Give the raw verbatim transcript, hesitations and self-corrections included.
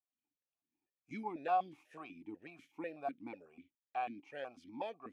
You are now free to reframe that memory and transmogrify